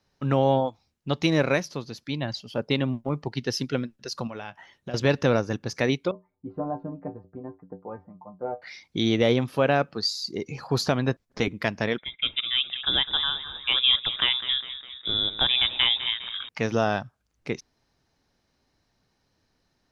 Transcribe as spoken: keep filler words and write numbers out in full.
no, no tiene restos de espinas, o sea, tiene muy poquitas, simplemente es como la, las vértebras del pescadito y son las únicas espinas que te puedes encontrar. Y de ahí en fuera, pues eh, justamente te encantaría el que es la que